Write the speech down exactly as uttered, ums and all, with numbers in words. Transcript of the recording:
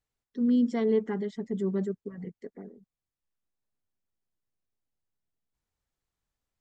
তুমি চাইলে তাদের সাথে যোগাযোগ করে দেখতে পারো।